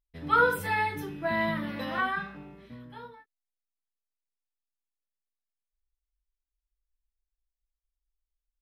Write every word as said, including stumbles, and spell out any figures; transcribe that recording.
Both sides around.